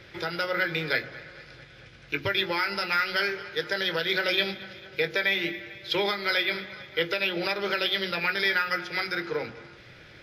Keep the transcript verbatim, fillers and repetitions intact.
தந்தவர்கள் நீங்கள். இப்படி வாழ்ந்த நாங்கள் எத்தனை வலிகளையும் எத்தனை சோகங்களையும் எத்தனை உணர்வுகளையும் இந்த மண்ணிலே நாங்கள் சுமந்திருக்கிறோம்.